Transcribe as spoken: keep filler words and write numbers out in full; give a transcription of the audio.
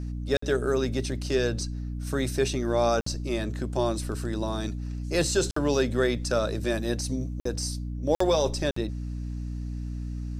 Get there early, get your kids free fishing rods and coupons for free line. It's just a really great uh, event. It's it's more well attended.